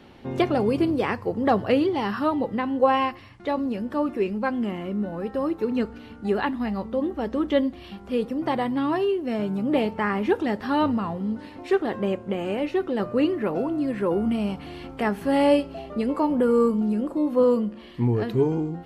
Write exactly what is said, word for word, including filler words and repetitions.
Chắc là quý thính giả cũng đồng ý là hơn một năm qua, trong những câu chuyện văn nghệ mỗi tối chủ nhật giữa anh Hoàng Ngọc Tuấn và Tú Trinh thì chúng ta đã nói về những đề tài rất là thơ mộng, rất là đẹp đẽ, rất là quyến rũ như rượu nè, cà phê, những con đường, những khu vườn, mùa thu.